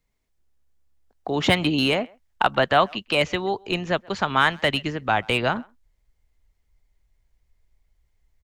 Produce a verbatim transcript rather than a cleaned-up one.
Question यही है। अब बताओ कि कैसे वो इन सबको समान तरीके से बांटेगा।